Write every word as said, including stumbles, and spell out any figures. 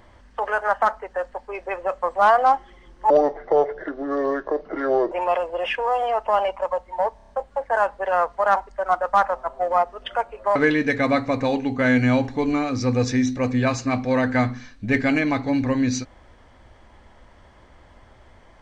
С оглед на фактите со кои бев запознаена, мојот став ќе биде дека треба да има разрешување, тоа не треба да има отстапка, се разбира во рамките на дебатата по оваа точка ќе го вели дека ваквата одлука е неопходна за да се испрати јасна порака дека нема компромис